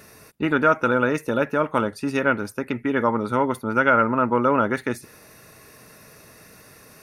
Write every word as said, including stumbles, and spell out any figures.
Liidu teatel ei ole Eesti ja Läti alkoholiaktsiisi erinevusest tekkinud piirikaubanduse hoogustumise tagajärjel mõnel pool Lõuna- ja Kesk-Eestis.